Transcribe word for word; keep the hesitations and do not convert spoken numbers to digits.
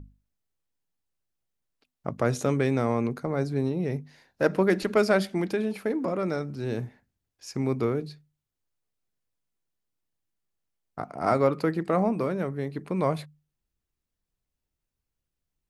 Rapaz, também não, eu nunca mais vi ninguém. É porque, tipo, assim, acho que muita gente foi embora, né? De... Se mudou. de- A- Agora eu tô aqui pra Rondônia, eu vim aqui pro norte.